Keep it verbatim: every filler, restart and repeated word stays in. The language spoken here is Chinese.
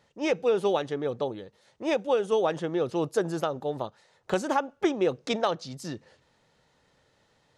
你也不能说完全没有动员，你也不能说完全没有做政治上的攻防，可是他并没有跟到极致。